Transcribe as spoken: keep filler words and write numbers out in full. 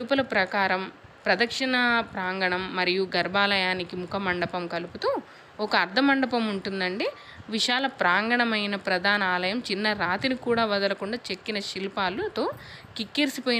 కొలుపుల ప్రకారం ప్రదక్షిణ ప్రాంగణం మరియు గర్భాలయానికి ముఖ మండపం కలుపుతూ ఒక అర్ధ మండపం ఉంటుందండి. విశాల ప్రాంగణమైన ప్రధాన ఆలయం చిన్న రాతిని కూడా వదలకుండా చెక్కిన శిల్పాలతో కిక్కిరిసిపోయిన